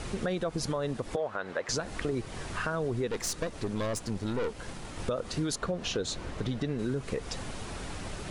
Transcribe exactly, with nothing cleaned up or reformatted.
made up his mind beforehand exactly how he had expected Marsden to look, but he was conscious that he didn't look it.